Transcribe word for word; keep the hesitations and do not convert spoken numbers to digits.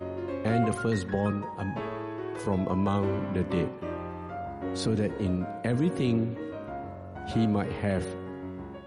and the firstborn from among the dead, so that in everything he might have